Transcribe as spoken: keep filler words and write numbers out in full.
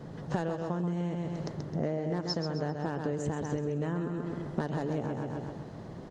فراخوان نقش من در فردای سرزمینم مرحله اول.